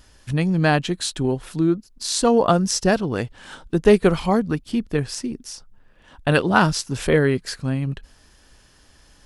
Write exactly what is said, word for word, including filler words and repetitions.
evening, the magic stool flew so unsteadily that they could hardly keep their seats, and at last the fairy exclaimed,